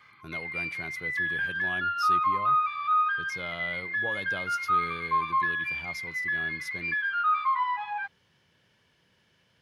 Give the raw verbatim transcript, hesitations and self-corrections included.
and that will go and transfer through to headline C P I. But uh, what that does to the ability for households to go and spend